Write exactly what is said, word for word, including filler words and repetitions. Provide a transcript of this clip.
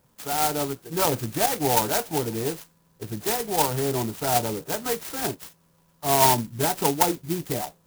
side of it. No, it's a Jaguar. That's what it is. It's a Jaguar head on the side of it. That makes sense. Um, that's a white decal.